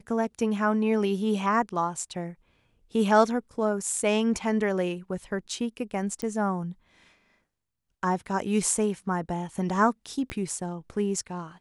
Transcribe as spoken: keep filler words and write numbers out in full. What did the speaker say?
recollecting how nearly he had lost her. He held her close, saying tenderly, with her cheek against his own, "I've got you safe, my Beth, and I'll keep you so, please God."